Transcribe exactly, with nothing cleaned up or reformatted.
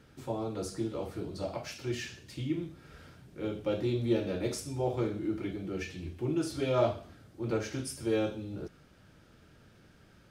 Das gilt auch für unser Abstrich-Team, bei dem wir in der nächsten Woche im Übrigen durch die Bundeswehr unterstützt werden.